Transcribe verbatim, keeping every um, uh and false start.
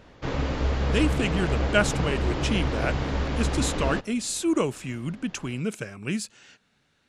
They figure the best way to achieve that is to start a pseudo-feud between the families